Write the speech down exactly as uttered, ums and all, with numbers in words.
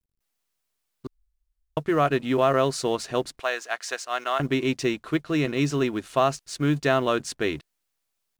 Copyrighted U R L source helps players access i nine bet quickly and easily with fast, smooth download speed.